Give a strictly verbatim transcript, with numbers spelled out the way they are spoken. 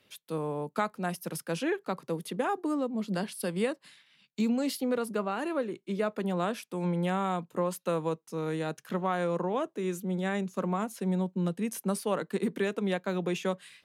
что как, Настя, расскажи, как это у тебя было, может, дашь совет. И мы с ними разговаривали, и я поняла, что у меня просто вот я открываю рот, и из меня информация минут на тридцать, на сорок. И при этом я как бы еще